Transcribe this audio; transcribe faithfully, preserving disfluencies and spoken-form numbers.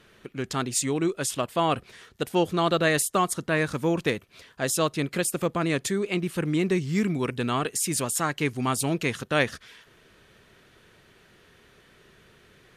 Luthandisiolu is laat vaar. Dit volg nadat hy 'n staatsgetuie geword het. Hy sal teen Christopher Paniatu en die vermeende huurmoordenaar Sizwasake Vumazonke getuig.